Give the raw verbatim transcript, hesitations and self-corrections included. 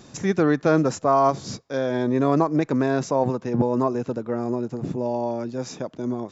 Still to return the stuffs and you know not make a mess all over the table, not litter the ground, not litter the floor, just help them out.